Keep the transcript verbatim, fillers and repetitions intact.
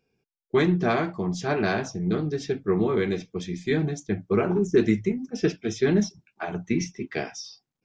Cuenta con salas en donde se promueven exposiciones temporales de distintas expresiones artísticas.